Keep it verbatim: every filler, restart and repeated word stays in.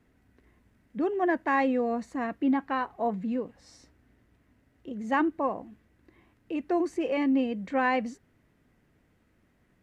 Doon muna tayo sa pinaka-obvious. Example, itong si Annie drives